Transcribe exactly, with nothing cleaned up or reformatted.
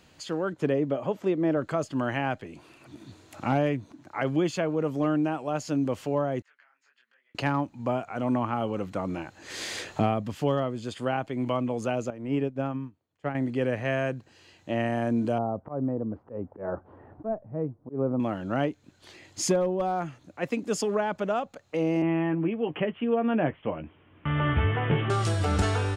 Extra work today, but hopefully it made our customer happy. I I wish I would have learned that lesson before I took on such a big account, but I don't know how I would have done that. Uh, before I was just wrapping bundles as I needed them, trying to get ahead, and uh, probably made a mistake there. But hey, we live and learn, right? So uh, I think this will wrap it up, and we will catch you on the next one.